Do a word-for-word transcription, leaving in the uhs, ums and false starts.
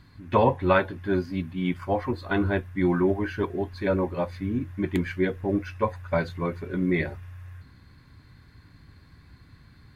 Dort leitete sie die Forschungseinheit Biologische Ozeanographie mit dem Schwerpunkt Stoffkreisläufe im Meer.